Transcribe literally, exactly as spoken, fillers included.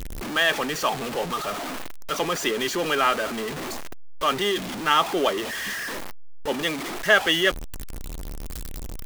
แม่คนที่สองของผมอะครับแล้วเขามาเสียในช่วงเวลาแบบนี้ตอนที่น้าป่วยผมยังแทบไปเยี่ยม